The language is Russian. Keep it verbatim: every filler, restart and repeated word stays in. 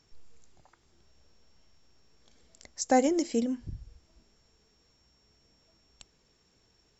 старинный фильм